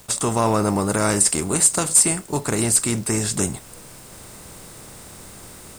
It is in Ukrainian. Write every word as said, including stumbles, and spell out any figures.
демонстрували на Монреальській виставці «Український тиждень».